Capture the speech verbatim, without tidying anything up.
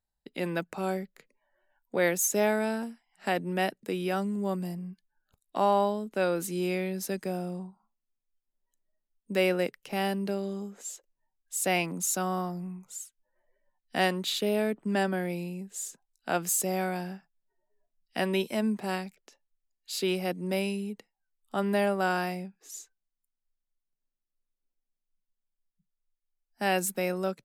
in the park where Sarah had met the young woman all those years ago. They lit candles, sang songs, and shared memories of Sarah and the impact she had made on their lives. As they looked